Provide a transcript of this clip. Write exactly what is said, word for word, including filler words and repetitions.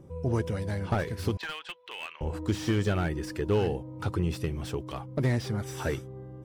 覚えてはいないのですけど。はい。そちらをちょっとあの、復習じゃないですけど、はい、確認してみましょうか。お願いします。はい。